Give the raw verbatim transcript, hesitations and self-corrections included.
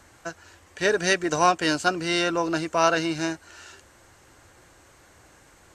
फिर भी विधवा पेंशन भी ये लोग नहीं पा रही हैं।